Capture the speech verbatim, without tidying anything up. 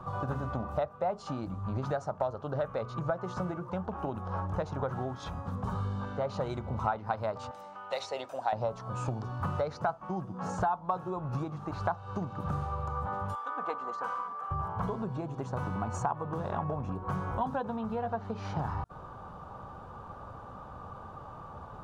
repete ele, em vez dessa pausa toda, repete, e vai testando ele o tempo todo. Testa ele com as Ghost, testa ele com rádio, hi-hat, testa ele com hi-hat, com surdo, testa tudo. Sábado é o dia de testar tudo. Todo dia é de testar tudo. Todo dia é de testar tudo, mas sábado é um bom dia. Vamos pra domingueira pra fechar.